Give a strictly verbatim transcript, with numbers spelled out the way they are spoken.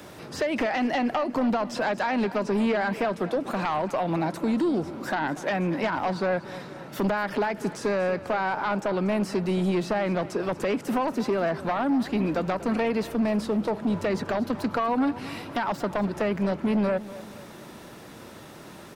Zeker, en, en ook omdat uiteindelijk wat er hier aan geld wordt opgehaald allemaal naar het goede doel gaat. En ja, als er vandaag lijkt het uh, qua aantallen mensen die hier zijn wat, wat tegen te vallen. Het is heel erg warm. Misschien dat dat een reden is voor mensen om toch niet deze kant op te komen. Ja, als dat dan betekent dat minder